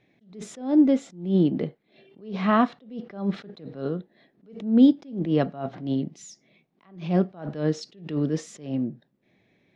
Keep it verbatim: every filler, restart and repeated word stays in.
To discern this need, we have to be comfortable with meeting the above needs and help others to do the same.